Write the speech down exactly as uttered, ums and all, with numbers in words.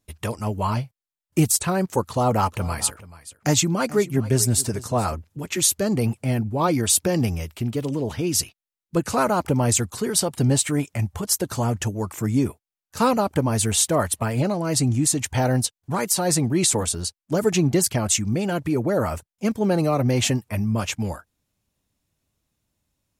Don't know why? It's time for Cloud Optimizer. As you migrate your business to the cloud, what you're spending and why you're spending it can get a little hazy. But Cloud Optimizer clears up the mystery and puts the cloud to work for you. Cloud Optimizer starts by analyzing usage patterns, right-sizing resources, leveraging discounts you may not be aware of, implementing automation, and much more.